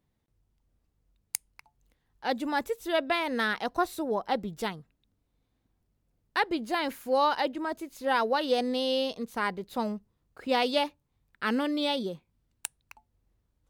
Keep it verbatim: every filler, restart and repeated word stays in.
Adwumatitire bɛn na ɛkɔ so wɔ Abidjan. Abidjanfoɔ adwumatitire a wɔyɛ ne ntaadetɔn, kuayɛ, anonneɛyɛ.